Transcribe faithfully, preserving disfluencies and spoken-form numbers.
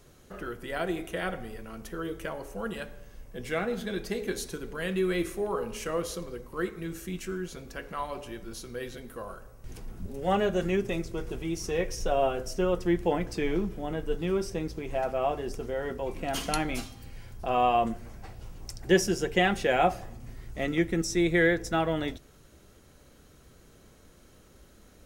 At the Audi Academy in Ontario, California, and Johnny's going to take us to the brand new A four and show us some of the great new features and technology of this amazing car. One of the new things with the V six, uh, it's still a three point two. One of the newest things we have out is the variable cam timing. Um, this is the camshaft, and you can see here it's not only